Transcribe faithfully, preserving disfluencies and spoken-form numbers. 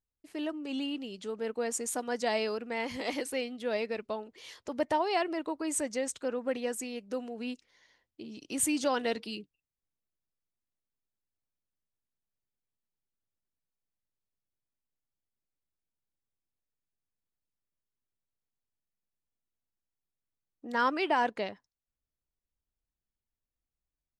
Film मिली ही नहीं जो मेरे को ऐसे समझ आए और मैं ऐसे एंजॉय कर पाऊँ। तो बताओ यार, मेरे को कोई सजेस्ट करो बढ़िया सी एक दो मूवी इसी जॉनर की। नाम ही डार्क है।